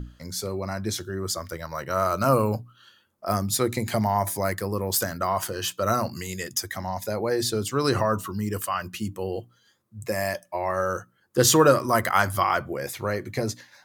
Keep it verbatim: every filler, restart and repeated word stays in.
And so when I disagree with something, I'm like, uh, no. Um, so it can come off like a little standoffish, but I don't mean it to come off that way. So it's really hard for me to find people that are, that sort of like I vibe with, right? Because